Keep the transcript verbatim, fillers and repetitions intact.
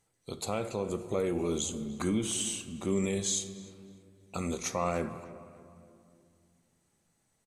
The title of the play was Goose, Goonis, and the Tribe.